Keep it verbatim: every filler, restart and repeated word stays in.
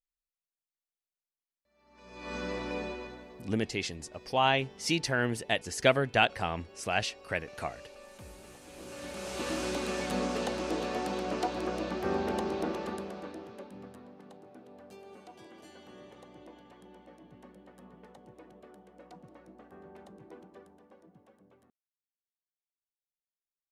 Limitations apply. See terms at discover.com slash credit card.